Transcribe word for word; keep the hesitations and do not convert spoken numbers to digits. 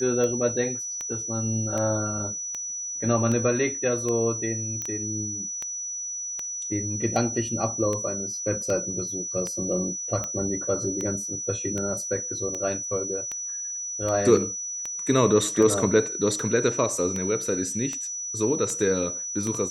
du darüber denkst, dass man, äh, genau, man überlegt ja so den, den, den gedanklichen Ablauf eines Webseitenbesuchers und dann packt man die quasi die ganzen verschiedenen Aspekte so in Reihenfolge rein. Du, genau, du hast, du, genau. Hast komplett, du hast komplett erfasst. Also eine Website ist nicht so, dass der Besucher